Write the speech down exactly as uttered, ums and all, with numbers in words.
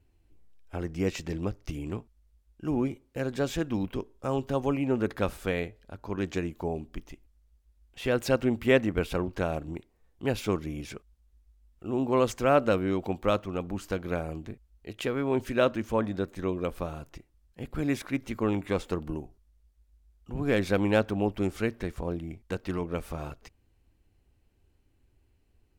Alle dieci del mattino lui era già seduto a un tavolino del caffè a correggere i compiti. Si è alzato in piedi per salutarmi, mi ha sorriso. Lungo la strada avevo comprato una busta grande e ci avevo infilato i fogli dattilografati e quelli scritti con l'inchiostro blu. Lui ha esaminato molto in fretta i fogli dattilografati.